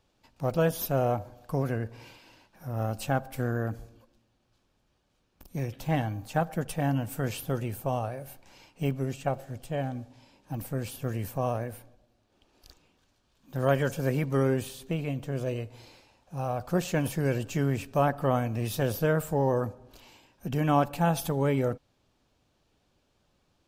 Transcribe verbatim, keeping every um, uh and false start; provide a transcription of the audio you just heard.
But let's uh, go to uh, chapter ten. Chapter ten and verse thirty-five. Hebrews chapter ten and verse thirty-five. The writer to the Hebrews, speaking to the uh, Christians who had a Jewish background, he says, "Therefore, do not cast away your